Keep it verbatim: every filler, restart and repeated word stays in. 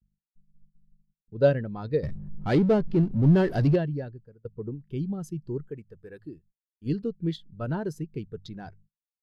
உதாரணமாக, ஐபாக்கின் முன்னாள் அதிகாரியாக கருதப்படும் கெய்மாஸை தோற்கடித்த பிறகு இல்துத்மிஷ் பனாரஸை கைப்பற்றினார்.